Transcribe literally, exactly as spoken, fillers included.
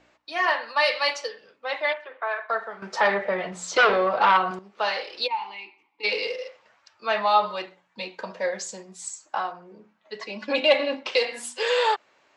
Yeah, my my t- my parents are far, far from tiger parents too. Um, but yeah, like they, my mom would make comparisons um between me and kids.